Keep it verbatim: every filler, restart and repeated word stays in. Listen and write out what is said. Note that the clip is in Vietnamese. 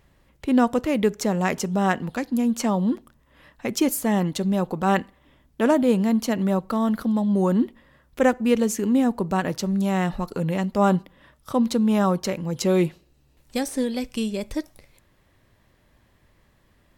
thì nó có thể được trả lại cho bạn một cách nhanh chóng. Hãy triệt sản cho mèo của bạn. Đó là để ngăn chặn mèo con không mong muốn, và đặc biệt là giữ mèo của bạn ở trong nhà hoặc ở nơi an toàn, không cho mèo chạy ngoài trời. Giáo sư Lecky giải thích.